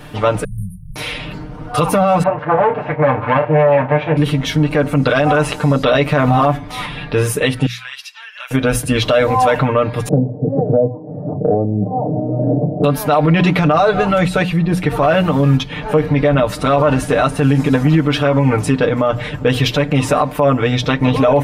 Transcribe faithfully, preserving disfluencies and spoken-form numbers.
Ich war Trotzdem haben wir ein gewohntes Segment. Wir hatten eine durchschnittliche Geschwindigkeit von dreiunddreißig Komma drei Kilometer pro Stunde. Das ist echt nicht schlecht, dafür, dass die Steigerung zwei Komma neun Prozent und ansonsten abonniert den Kanal, wenn euch solche Videos gefallen, und folgt mir gerne auf Strava. Das ist der erste Link in der Videobeschreibung. Dann seht ihr immer, welche Strecken ich so abfahre und welche Strecken ich laufe.